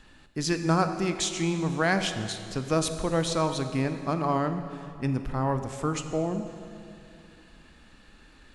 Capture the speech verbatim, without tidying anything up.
Is it not the extreme of rashness to thus put ourselves again unarmed in the power of the firstborn?